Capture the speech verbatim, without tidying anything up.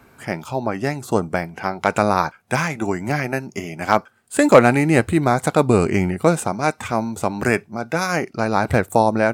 แข่งเข้ามาแย่งส่วนแบ่งทางการตลาดได้โดยง่ายนั่นเองนะครับซึ่งก่อนหน้านี้เนี่ยพี่มาร์ค ซักเคอร์เบิร์กเองเนี่ยก็สามารถทำสำเร็จมาได้หลายๆแพลตฟอร์มแล้ว